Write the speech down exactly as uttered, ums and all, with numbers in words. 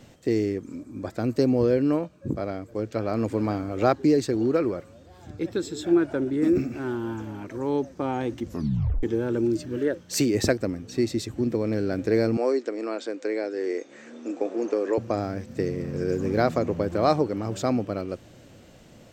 este, bastante moderno para poder trasladarnos de forma rápida y segura al lugar. ¿Esto se suma también a ropa, equipo que le da la municipalidad? Sí, exactamente. Sí, sí, sí. Junto con el, la entrega del móvil también nos hace entrega de un conjunto de ropa este, de, de grafa, ropa de trabajo que más usamos para la